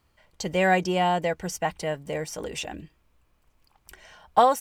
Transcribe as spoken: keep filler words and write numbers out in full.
to their idea, their perspective, their solution. Also,